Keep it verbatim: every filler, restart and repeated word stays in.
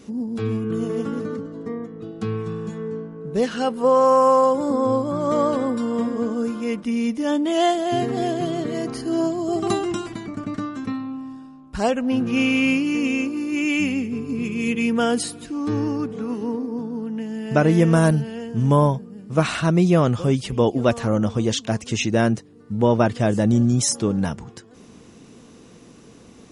به هوای دیدن تو پر میگیریم از تو دونه. برای من، ما و همه آنهایی که با او و ترانه‌هایش قد کشیدند باور کردنی نیست و نبود.